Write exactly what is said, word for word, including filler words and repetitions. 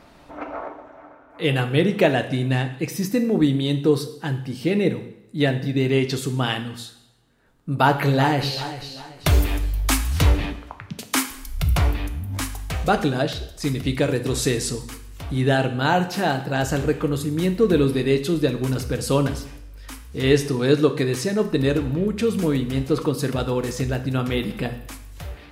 En América Latina existen movimientos antigénero y antiderechos humanos. Backlash. Backlash significa retroceso y dar marcha atrás al reconocimiento de los derechos de algunas personas. Esto es lo que desean obtener muchos movimientos conservadores en Latinoamérica.